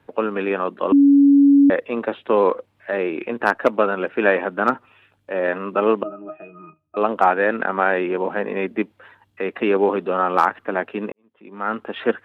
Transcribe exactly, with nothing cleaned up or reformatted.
boqol milyan oo dollar inkastoo ay inta ka badan la filay haddana dalal badan waxay lan qaadeen ama ay yabooheen inay dib ay ka yaboohi doonaan lacagta laakiin intii maanta shirka